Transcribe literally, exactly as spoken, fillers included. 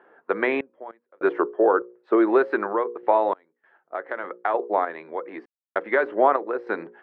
the main points of this report. So he listened and wrote the following, uh, kind of outlining what he's. If you guys want to listen